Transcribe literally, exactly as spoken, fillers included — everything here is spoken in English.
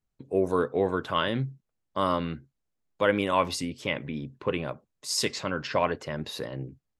over over time. Um, but I mean, obviously, you can't be putting up six hundred shot attempts and